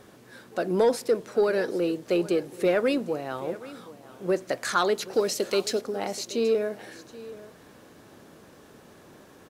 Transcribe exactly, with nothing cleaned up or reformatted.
But most importantly, they did very well with the college course that they took last year.